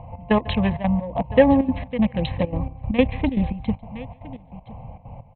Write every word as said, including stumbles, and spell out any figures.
built to resemble a billowing spinnaker sail, makes it easy to makes it easy to